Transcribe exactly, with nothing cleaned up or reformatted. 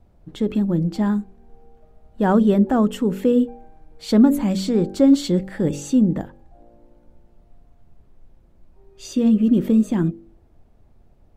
这篇文章，谣言到处飞，什么才是真实可信的？先与你分享